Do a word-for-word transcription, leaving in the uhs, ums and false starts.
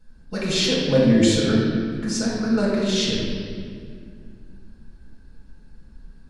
Like a ship, my dear sir, exactly like a ship.